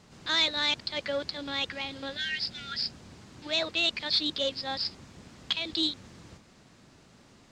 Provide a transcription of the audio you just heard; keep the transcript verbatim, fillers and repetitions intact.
I like to go to my grandmother's house. Well, because she gives us candy.